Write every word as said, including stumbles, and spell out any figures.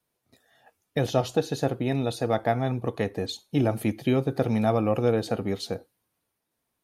Els hostes se servien la seva carn en broquetes, i l'amfitrió determinava l'ordre de servir-se.